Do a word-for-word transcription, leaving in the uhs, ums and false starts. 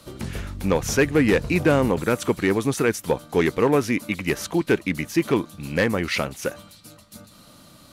No Segway je idealno gradsko prijevozno sredstvo koje prolazi i gdje skuter i bicikl nemaju šanse.